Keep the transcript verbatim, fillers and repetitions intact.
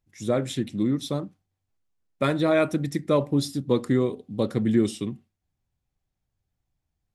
güzel bir şekilde uyursan bence hayata bir tık daha pozitif bakıyor bakabiliyorsun.